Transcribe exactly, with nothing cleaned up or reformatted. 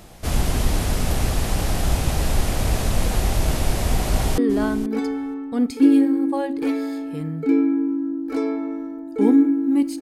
Land, und hier wollt ich hin, um mit